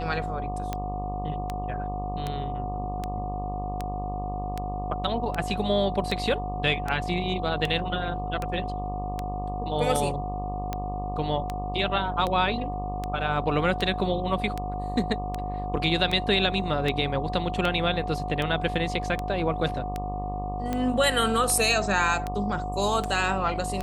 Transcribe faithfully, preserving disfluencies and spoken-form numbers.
animales favoritos. Ya. Mm. Partamos así como por sección. De, así va a tener una, una referencia. Como, ¿Cómo así? Como tierra, agua, aire. Para por lo menos tener como uno fijo. Porque yo también estoy en la misma, de que me gustan mucho los animales, entonces tener una preferencia exacta igual cuesta. Bueno, no sé, o sea, tus mascotas o algo así.